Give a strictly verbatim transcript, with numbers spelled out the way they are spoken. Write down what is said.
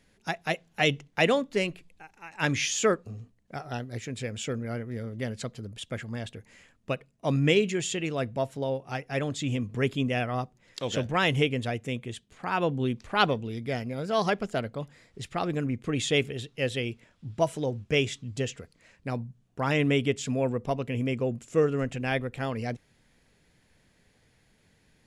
I, I, I, I don't think, I, I'm certain, I, I shouldn't say I'm certain, I, you know, again, it's up to the special master, but a major city like Buffalo, I, I don't see him breaking that up. Okay. So Brian Higgins, I think, is probably, probably, again, you know, it's all hypothetical, is probably going to be pretty safe as, as a Buffalo-based district. Now, Brian may get some more Republican. He may go further into Niagara County. I,